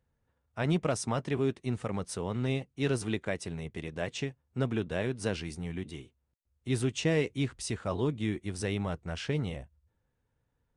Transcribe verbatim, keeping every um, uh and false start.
Они просматривают информационные и развлекательные передачи, наблюдают за жизнью людей. Изучая их психологию и взаимоотношения,